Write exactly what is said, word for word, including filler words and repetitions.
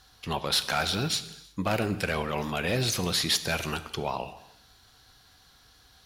Les noves cases varen treure el marès de la cisterna actual.